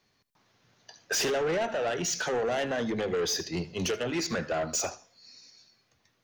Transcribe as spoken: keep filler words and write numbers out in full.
Si è laureata alla East Carolina University in giornalismo e danza.